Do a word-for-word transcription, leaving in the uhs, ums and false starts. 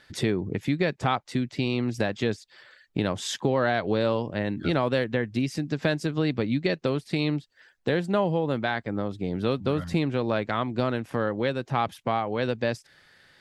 two. If you get top two teams that just, you know, score at will and, you know, they're they're decent defensively, but you get those teams, there's no holding back in those games. Those, those right. teams are like, I'm gunning for, we're the top spot, we're the best